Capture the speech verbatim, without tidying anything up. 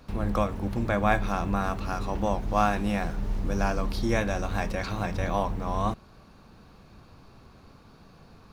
วันก่อนกูเพิ่งไปไหว้พระมาพระเขาบอกว่าเนี่ยเวลาเราเครียดอะเราหายใจเข้าหายใจออกเนาะ